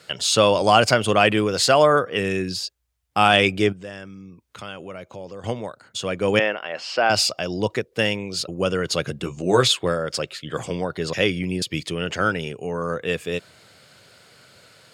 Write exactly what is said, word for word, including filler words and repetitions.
And so a lot of times what I do with a seller is I give them kind of what I call their homework. So I go in, I assess, I look at things, whether it's like a divorce where it's like your homework is, hey, you need to speak to an attorney, or if it